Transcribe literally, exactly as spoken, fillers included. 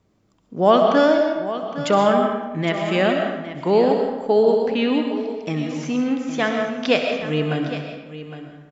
Walter John Napier, Goh Koh Pui and Sim Siang Keat Raymond.